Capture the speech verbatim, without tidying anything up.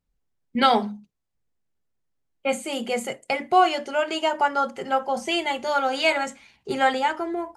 No, que sí, que se- el pollo tú lo ligas cuando te- lo cocinas y todo lo hierves y lo ligas como